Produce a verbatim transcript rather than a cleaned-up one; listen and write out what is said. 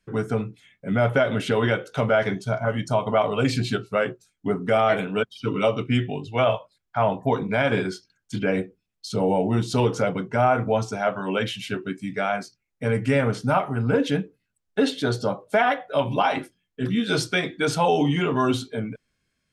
with them. And matter of fact, Michelle, we got to come back and have you talk about relationships, right, with God and relationship with other people as well, how important that is today. So uh, we're so excited, but God wants to have a relationship with you guys. And again, it's not religion. It's just a fact of life. If you just think this whole universe and